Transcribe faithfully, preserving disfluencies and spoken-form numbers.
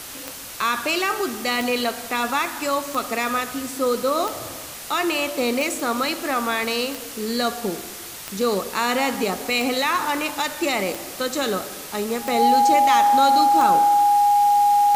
આપેલા મુદ્દાને લગતા વાક્યો ફકરામાંથી શોધો અને તેને સમય પ્રમાણે લખો. જો આરાધ્યા પહેલાં અને અત્યારે, તો ચલો અહીંયા પહેલું છે દાંતનો દુખાવો.